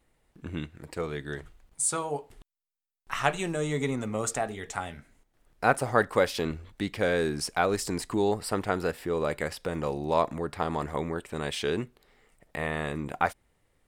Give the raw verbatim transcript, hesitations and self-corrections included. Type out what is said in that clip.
Mm-hmm. I totally agree. So how do you know you're getting the most out of your time? That's a hard question because at least in school, sometimes I feel like I spend a lot more time on homework than I should. And I